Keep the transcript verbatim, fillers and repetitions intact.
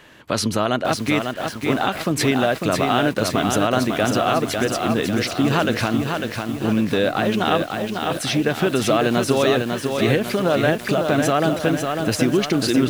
was im Saarland was abgeht. Im Saarland abgeht. Und acht von zehn Leuten glauben ahnen, dass man im Saarland die ganze Arbeitsplätze in der Industrie halten kann. Und äh, achtundachtzig jeder vierte Saarländer Säue. Die Hälfte der Leute glaubt beim Saarland drin, dass die Rüstungsindustrie